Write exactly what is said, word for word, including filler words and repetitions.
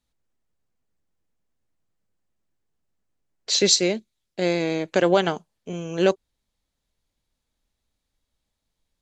Sí, sí. Eh, pero bueno, mm, lo